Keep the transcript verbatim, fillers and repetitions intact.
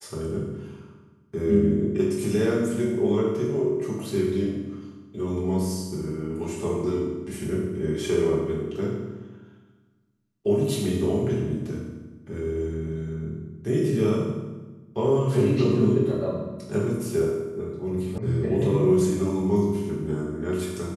vesaire. Hı hı. Ee, etkileyen film olarak değil ama çok sevdiğim, inanılmaz e, hoşlandığım bir film. Ee, şey var benim de. on iki miydi, on bir miydi? Ee, neydi ya? Aa, filmin on iki adı. Günlük Adam. Evet ya. Evet, on iki. Ee, o da Evet. mesela inanılmaz bir film yani gerçekten.